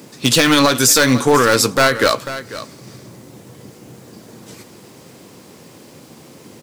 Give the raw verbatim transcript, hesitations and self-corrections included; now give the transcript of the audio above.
He came in like the second quarter as a backup.